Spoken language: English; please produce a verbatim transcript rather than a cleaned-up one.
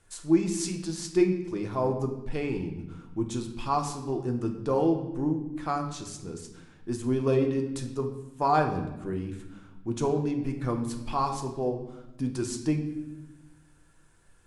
We see distinctly how the pain, which is possible in the dull brute consciousness, is related to the violent grief, which only becomes possible through distinct